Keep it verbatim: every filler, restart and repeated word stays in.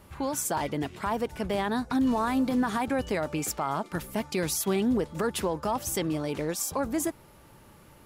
Poolside in a private cabana, unwind in the hydrotherapy spa, perfect your swing with virtual golf simulators, or visit